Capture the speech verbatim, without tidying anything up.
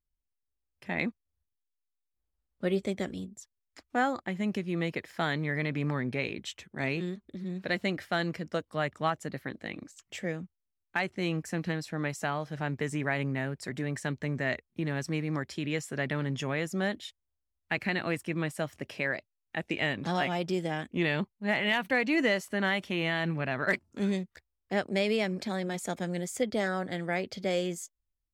Okay. What do you think that means? Well, I think if you make it fun, you're going to be more engaged, right? Mm-hmm. But I think fun could look like lots of different things. True. I think sometimes for myself, if I'm busy writing notes or doing something that, you know, is maybe more tedious that I don't enjoy as much, I kind of always give myself the carrot at the end. Oh, like, I do that. You know, and after I do this, then I can, whatever. Mm-hmm. Uh, maybe I'm telling myself I'm going to sit down and write today's